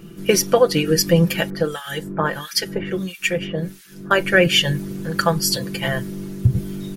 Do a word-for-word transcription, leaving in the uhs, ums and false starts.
His body was being kept alive by artificial nutrition, hydration, and constant care.